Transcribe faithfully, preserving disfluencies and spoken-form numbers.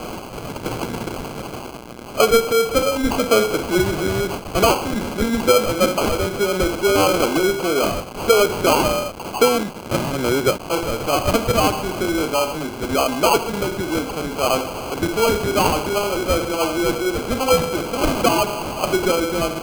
I just said you're supposed to do this, and after you do that, and then I don't do it, and I'm going to lose it. So it's done. Don't, I'm going to do I'm going to ask you to do that, I'm not going to make you win twenty times. Before you do that, I do that, I do that, I do that, I do that, I do that, I do that, I do that, I do that,